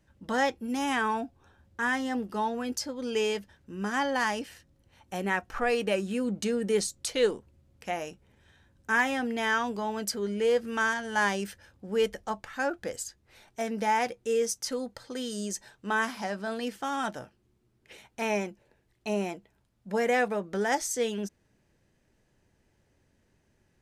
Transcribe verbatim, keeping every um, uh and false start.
But now I am going to live my life, and I pray that you do this too, okay? I am now going to live my life with a purpose, and that is to please my Heavenly Father. And, and whatever blessings